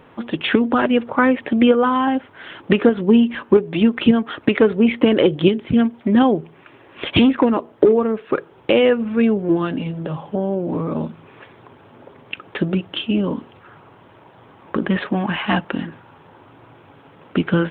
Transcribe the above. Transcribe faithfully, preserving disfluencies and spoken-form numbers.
the true body of Christ to be alive because we rebuke him, because we stand against him? No. He's going to order for everyone in the whole world to be killed. But this won't happen because